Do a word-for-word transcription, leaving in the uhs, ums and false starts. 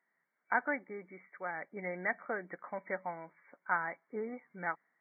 Agrégé d'histoire, il est maître de conférences à Aix-Marseille.